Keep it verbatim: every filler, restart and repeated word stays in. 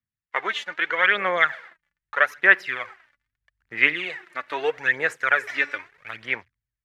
Обычно приговоренного к распятию вели на то лобное место раздетым, нагим.